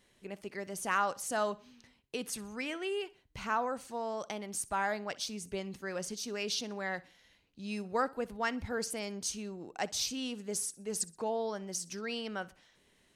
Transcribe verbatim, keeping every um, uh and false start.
I'm going to figure this out. So it's really powerful and inspiring what she's been through, a situation where you work with one person to achieve this, this goal and this dream of